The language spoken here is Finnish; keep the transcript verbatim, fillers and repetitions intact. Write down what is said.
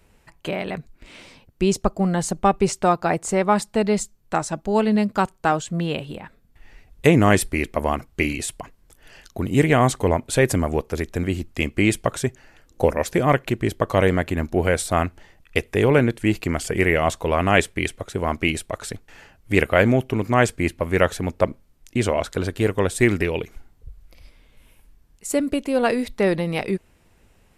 Piispakunnassa papistoa kaitsee vastedes tasapuolinen kattaus miehiä. Ei naispiispa, vaan piispa. Kun Irja Askola seitsemän vuotta sitten vihittiin piispaksi, korosti arkkipiispa Kari Mäkinen puheessaan, ettei ole nyt vihkimässä Irja Askolaa naispiispaksi, vaan piispaksi. Virka ei muuttunut naispiispan viraksi, mutta iso askel se kirkolle silti oli. Sen piti olla yhteyden ja y-